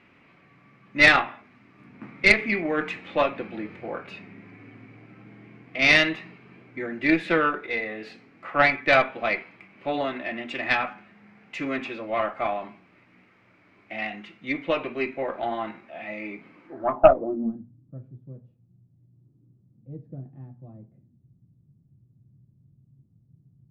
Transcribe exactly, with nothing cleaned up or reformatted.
Now, if you were to plug the bleed port and your inducer is cranked up, like pulling an inch and a half, two inches of water column, and you plug the bleed port on a one point one pressure switch, it's going to act like